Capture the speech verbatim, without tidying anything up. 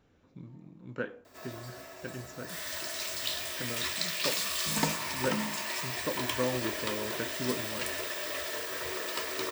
black thing at inside and the top black and top is brown with a taxi word in white